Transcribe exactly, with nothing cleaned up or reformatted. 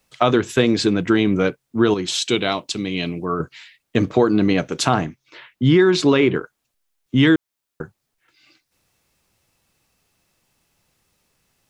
other things in the dream that really stood out to me and were important to me at the time. Years later, years later,